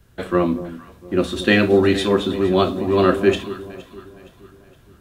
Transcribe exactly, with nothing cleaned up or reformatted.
from, you know, sustainable resources. We want we want our fish to